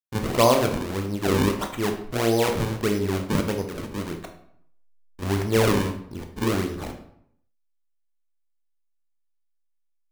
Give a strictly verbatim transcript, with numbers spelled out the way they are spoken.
Ricardo, when you look your poor and daily level of music, with no